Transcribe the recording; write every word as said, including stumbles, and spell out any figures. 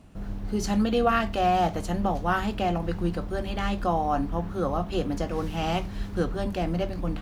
คือฉันไม่ได้ว่าแกแต่ฉันบอกว่าให้แกลองไปคุยกับเพื่อนให้ได้ก่อนเพราะเผื่อว่าเพจมันจะโดนแฮกเผื่อเพื่อนแกไม่ได้เป็นคน